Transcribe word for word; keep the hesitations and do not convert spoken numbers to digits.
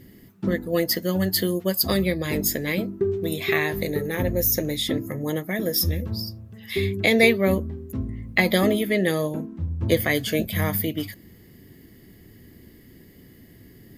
We're going to go into what's on your mind tonight. We have an anonymous submission from one of our listeners, and they wrote, I don't even know if I drink coffee because